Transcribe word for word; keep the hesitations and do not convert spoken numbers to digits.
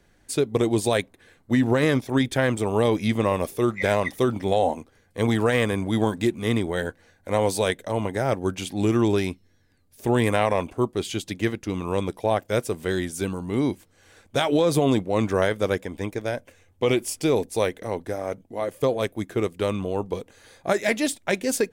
it, but it was like we ran three times in a row, even on a third down, third and long, and we ran and we weren't getting anywhere. And I was like, oh my God, we're just literally three and out on purpose just to give it to him and run the clock. That's a very Zimmer move. That was only one drive that I can think of that, but it's still, it's like, oh God, well, I felt like we could have done more, but I, I just, I guess it